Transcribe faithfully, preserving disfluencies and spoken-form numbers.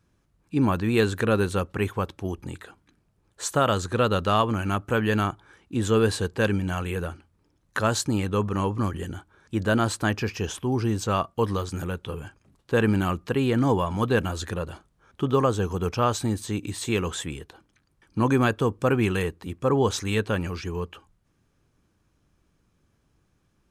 Ima dvije zgrade za prihvat putnika. Stara zgrada davno je napravljena i zove se Terminal jedan. Kasnije je dobro obnovljena i danas najčešće služi za odlazne letove. Terminal tri je nova, moderna zgrada. Tu dolaze hodočasnici iz cijelog svijeta. Mnogima je to prvi let i prvo slijetanje u životu.